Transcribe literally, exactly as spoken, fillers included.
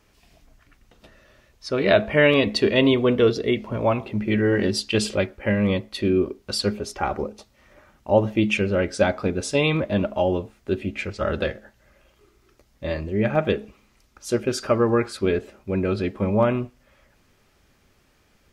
So yeah, pairing it to any Windows eight point one computer is just like pairing it to a Surface tablet. All the features are exactly the same and all of the features are there. And there you have it. Surface Cover works with Windows eight point one.